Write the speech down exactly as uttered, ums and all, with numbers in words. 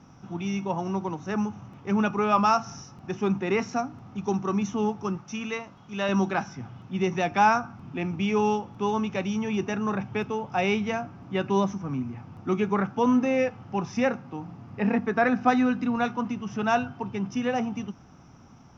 jurídicos aún no conocemos. Es una prueba más de su entereza y compromiso con Chile y la democracia. Y desde acá le envío todo mi cariño y eterno respeto a ella y a toda su familia. Lo que corresponde, por cierto, es respetar el fallo del Tribunal Constitucional, porque en Chile las instituciones